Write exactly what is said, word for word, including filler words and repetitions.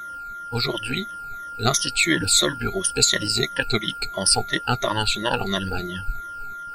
Aujourd'hui, l'Institut est le seul bureau spécialisé catholique en santé internationale en Allemagne.